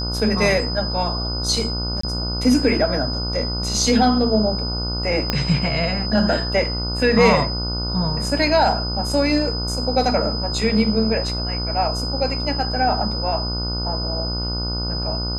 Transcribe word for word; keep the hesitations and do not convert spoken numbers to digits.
それでなんかしなんつうの手作りダメなんだって、市販のものとかってへえ。なんだって。それでうん。それが、まあ、そういうそこがだから、まあ、じゅうにんぶんぐらいしかないから、そこができなかったらあとはあのなんか